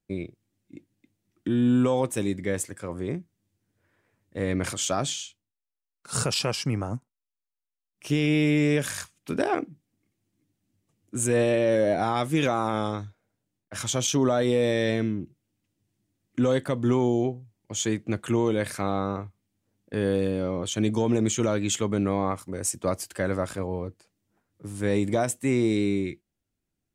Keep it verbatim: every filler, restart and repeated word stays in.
לא רוצה להתגייס לקרבי, מחשש. חשש ממה? כי, אתה יודע, זה האווירה, החשש שאולי לא יקבלו, או שיתנקלו אליך, או שאני אגרום למישהו להרגיש לא בנוח, בסיטואציות כאלה ואחרות. והתגייסתי